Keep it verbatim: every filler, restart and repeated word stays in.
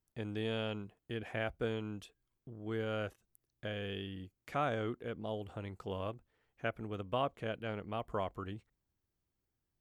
And then it happened with a coyote at my old hunting club, happened with a bobcat down at my property.